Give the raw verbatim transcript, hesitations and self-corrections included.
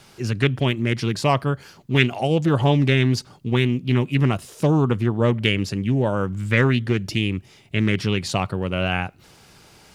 is a good point in Major League Soccer. Win all of your home games, win, you know, even a third of your road games, and you are a very good team in Major League Soccer, whether that